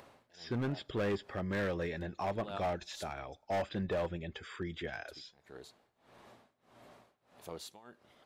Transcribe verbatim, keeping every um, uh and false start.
Simmons plays primarily in an avant-garde style, often delving into free jazz. If I was smart,